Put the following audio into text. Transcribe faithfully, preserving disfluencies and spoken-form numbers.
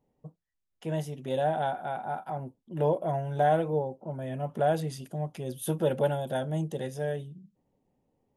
que me sirviera a, a, a, a un, lo- a un largo o mediano plazo y sí como que es súper bueno, ¿verdad? Me interesa y